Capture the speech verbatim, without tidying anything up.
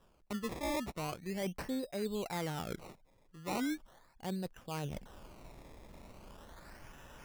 and besides that you had two able allies, Rum and Macrinus.